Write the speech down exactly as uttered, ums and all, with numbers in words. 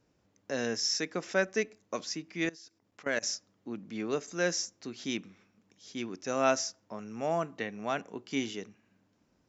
A sycophantic, obsequious press would be worthless to him, he would tell us on more than one occasion.